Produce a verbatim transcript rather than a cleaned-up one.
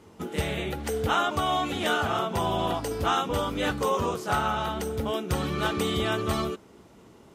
Amo mia, amo, amo mia cosa, oh nonna mia, nonna.